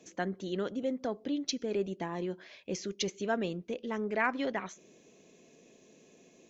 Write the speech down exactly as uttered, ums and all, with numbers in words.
Costantino diventò principe ereditario e successivamente Langravio d'Asti.